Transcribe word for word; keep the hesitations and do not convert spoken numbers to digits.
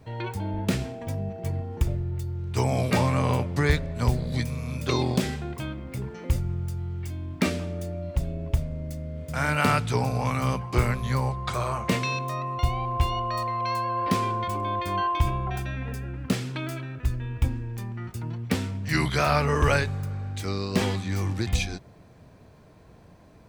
Don't wanna break no window, and I don't wanna burn your car. You got a right to all your riches.